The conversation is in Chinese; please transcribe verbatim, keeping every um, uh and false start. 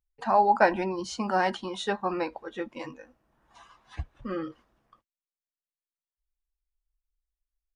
桃，我感觉你性格还挺适合美国这边的。嗯。